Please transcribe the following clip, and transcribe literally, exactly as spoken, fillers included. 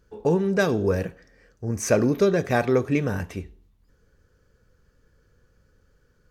Onda U E R. Un saluto da Carlo Climati.